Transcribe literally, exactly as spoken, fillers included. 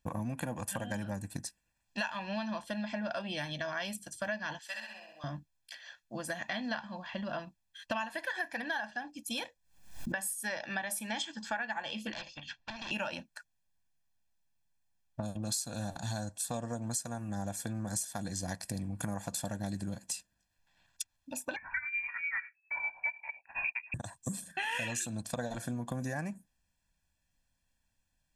ممكن ابقى اتفرج عليه بعد كده. لا عموما هو فيلم حلو قوي، يعني لو عايز تتفرج على فيلم و... وزهقان، لا هو حلو قوي. طب على فكرة احنا اتكلمنا على افلام كتير، بس ما رسيناش هتتفرج على ايه في الاخر، ايه رأيك؟ بس آه، هتفرج مثلا على فيلم اسف على الازعاج تاني، ممكن اروح اتفرج عليه دلوقتي. بس لا. خلاص نتفرج على فيلم كوميدي يعني.